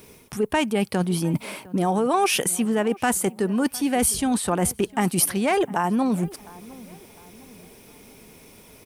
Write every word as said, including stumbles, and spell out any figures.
Vous ne pouvez pas être directeur d'usine. Mais en revanche, si vous n'avez pas cette motivation sur l'aspect industriel, bah non, vous